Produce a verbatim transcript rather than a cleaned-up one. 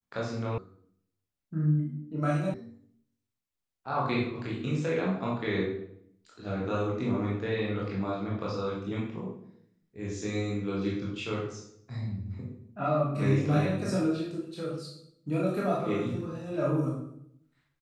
Casi no. Ah, ok, ok. Instagram, aunque la verdad últimamente en lo que más me he pasado el tiempo es en los YouTube Shorts. Ah, ok, Me imagino que distraen. son los YouTube Shorts. Yo los que más Ok. paso el tiempo es en el a uno.